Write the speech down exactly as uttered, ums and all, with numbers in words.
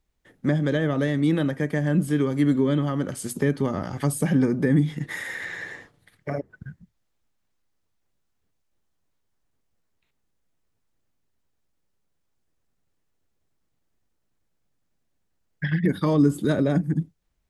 مهما لعب عليا مين، انا كده كده هنزل وهجيب اجوان وهعمل اسيستات وهفسح اللي قدامي. خالص، لا لا.